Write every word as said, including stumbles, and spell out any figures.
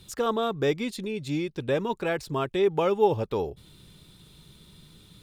અલાસ્કામાં બેગિચની જીત ડેમોક્રેટ્સ માટે બળવો હતો.